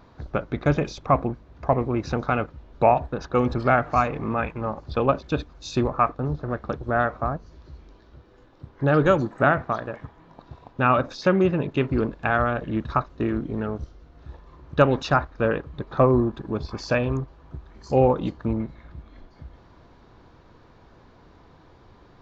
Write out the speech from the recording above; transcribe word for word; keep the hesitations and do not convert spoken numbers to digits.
but because it's probably probably some kind of bot that's going to verify, it might not. So let's just see what happens if I click verify. And there we go, we've verified it. Now if for some reason it gives you an error, you'd have to, you know, double check that the code was the same, or you can